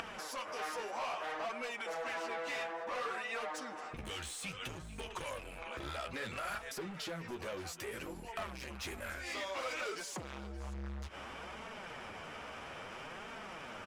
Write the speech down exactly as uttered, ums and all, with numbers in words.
Something so hot, I made a fish and get buried unto Golcito Bocón, la nena Santiago del Estero, Argentina.